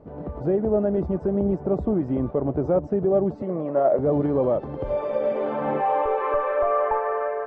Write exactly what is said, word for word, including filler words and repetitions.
заявила намесница міністра сувязі і інформатизації Беларусі Ніна Гаўрылава.